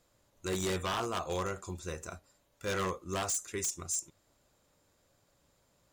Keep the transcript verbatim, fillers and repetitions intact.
Le lleva la hora completa, pero Last Christmas